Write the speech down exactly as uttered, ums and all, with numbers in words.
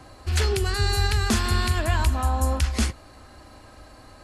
tomorrow.